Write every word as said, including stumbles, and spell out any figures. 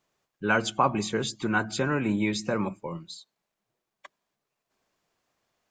Large publishers do not generally use thermoforms.